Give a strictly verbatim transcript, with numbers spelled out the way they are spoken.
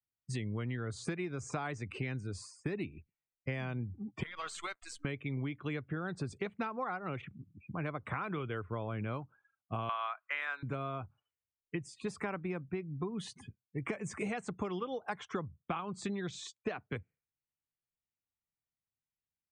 when you're a city the size of Kansas City, and Taylor Swift is making weekly appearances, if not more. I don't know. She, she might have a condo there for all I know. Uh, and uh, it's just got to be a big boost. It, it has to put a little extra bounce in your step. If